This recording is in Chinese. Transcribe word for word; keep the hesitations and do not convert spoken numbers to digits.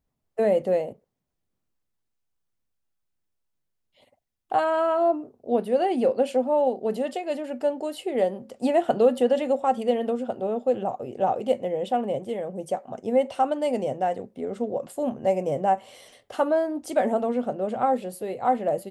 对对。啊，我觉得有的时候，我觉得这个就是跟过去人，因为很多觉得这个话题的人都是很多会老一老一点的人，上了年纪的人会讲嘛，因为他们那个年代，就比如说我父母那个年代，他们基本上都是很多是二十岁、二十来岁